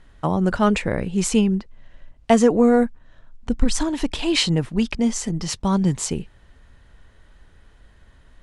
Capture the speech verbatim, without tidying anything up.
On the contrary, he seemed, as it were, the personification of weakness and despondency.